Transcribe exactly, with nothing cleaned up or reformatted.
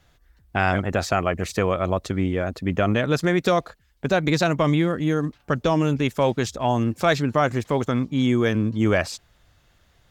Um, yep. It does sound like there's still a lot to be uh, to be done there. Let's maybe talk about that, because Anupam, you're you're predominantly focused on Flagship Advisory is focused on E U and U S.